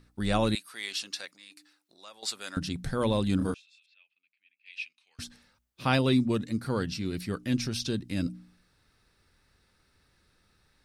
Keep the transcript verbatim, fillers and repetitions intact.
reality creation technique, levels of energy, parallel universes of self in the communication course. Highly would encourage you, if you're interested in